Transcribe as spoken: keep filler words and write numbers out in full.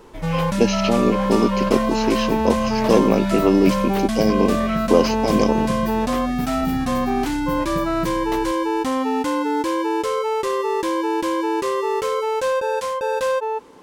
The stronger political position of Scotland in relation to England was unknown.